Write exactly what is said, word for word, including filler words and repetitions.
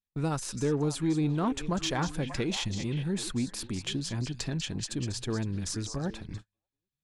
Thus, there was really not much affectation in her sweet speeches and attentions to Mister and Missus Barton.